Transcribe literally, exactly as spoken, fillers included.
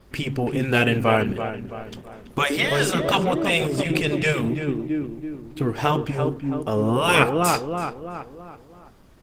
people in that environment. But here's a couple things you can do to help you a lot